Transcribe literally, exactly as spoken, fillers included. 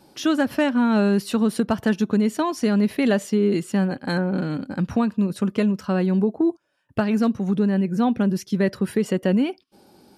Chose à faire hein, sur ce partage de connaissances, et en effet, là, c'est, c'est un, un, un point que nous, sur lequel nous travaillons beaucoup. Par exemple, pour vous donner un exemple hein, de ce qui va être fait cette année,